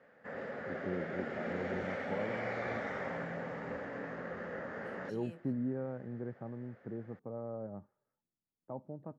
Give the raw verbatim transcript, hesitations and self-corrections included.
Eu queria ingressar numa empresa para tal ponto